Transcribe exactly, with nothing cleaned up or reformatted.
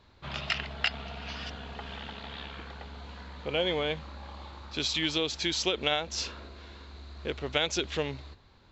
But anyway, just use those two slip knots. It prevents it from